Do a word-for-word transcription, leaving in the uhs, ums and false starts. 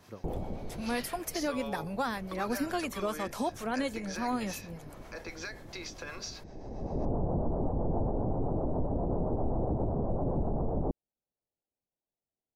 정말 총체적인 난관이라고 생각이 들어서 더 불안해지는 상황이었습니다.